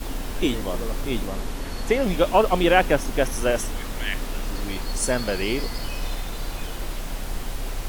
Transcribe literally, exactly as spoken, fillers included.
Így van, így van. Célunk, amire elkezdtük ezt az, ezt az új szenvedélyt,